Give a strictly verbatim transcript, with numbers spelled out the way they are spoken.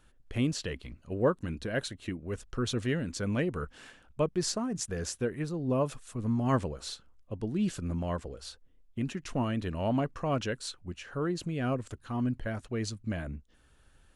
painstaking, a workman to execute with perseverance and labor. But besides this, there is a love for the marvelous, a belief in the marvelous, intertwined in all my projects, which hurries me out of the common pathways of men.